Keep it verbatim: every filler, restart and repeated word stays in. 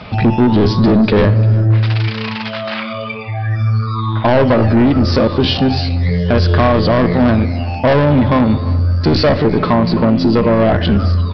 People just didn't care. All of our greed and selfishness has caused our planet, our only home, to suffer the consequences of our actions.